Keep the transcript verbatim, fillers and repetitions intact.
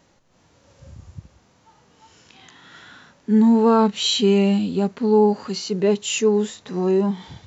ну вообще я плохо себя чувствую